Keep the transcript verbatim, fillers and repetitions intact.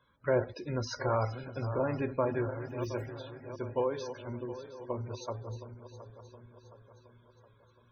Wrapped in a scarf and blinded by the blizzard, the boy scrambles for the supper.